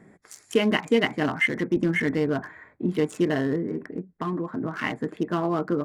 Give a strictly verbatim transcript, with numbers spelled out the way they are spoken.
先感谢感谢老师，这毕竟是这个一学期了，给帮助很多孩子提高啊各个